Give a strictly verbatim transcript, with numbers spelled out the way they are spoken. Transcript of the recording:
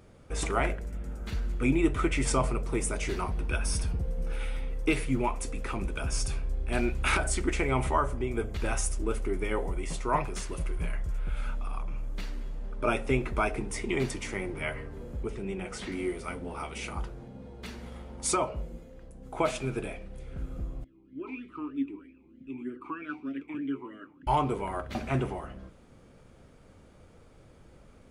right? But you need to put yourself in a place that you're not the best if you want to become the best. And at Super Training, I'm far from being the best lifter there or the strongest lifter there. Um, but I think by continuing to train there within the next few years, I will have a shot. So, question of the day. What are you currently doing in your current athletic endeavor, endeavor, endeavor?